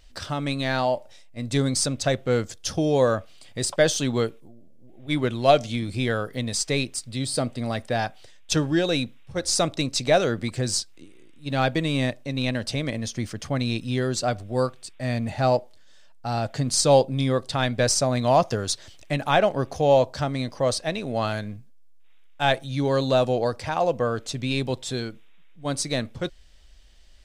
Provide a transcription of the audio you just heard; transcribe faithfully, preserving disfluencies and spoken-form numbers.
coming out and doing some type of tour, especially what we would love you here in the States, do something like that to really put something together, because, you know, I've been in, in the entertainment industry for twenty-eight years. I've worked and helped uh, consult New York Times bestselling authors. And I don't recall coming across anyone at your level or caliber to be able to, once again, put